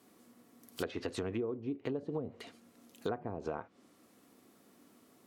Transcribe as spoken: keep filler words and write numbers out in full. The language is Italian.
La citazione di oggi è la seguente: la casa